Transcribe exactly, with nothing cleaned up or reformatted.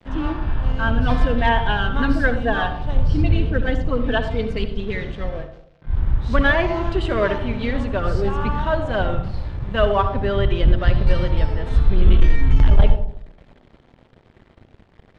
Um, and also a uh, member of the Committee for Bicycle and Pedestrian Safety here in Shorewood. When I moved to Shorewood a few years ago, it was because of the walkability and the bikeability of this community. I like